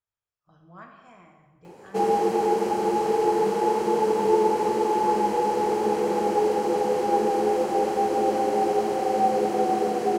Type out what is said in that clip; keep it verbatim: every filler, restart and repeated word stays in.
On one hand, the